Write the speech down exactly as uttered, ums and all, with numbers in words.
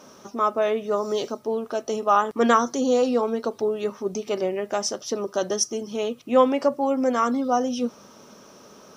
आसमां पर यौम कपूर का त्यौहार मनाते हैं। यौम कपूर यहूदी कैलेंडर का सबसे मुकद्दस दिन है। यौम कपूर मनाने वाले